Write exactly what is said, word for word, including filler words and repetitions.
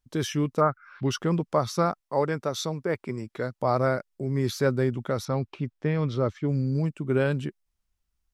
O T C U está buscando passar a orientação técnica para o Ministério da Educação, que tem um desafio muito grande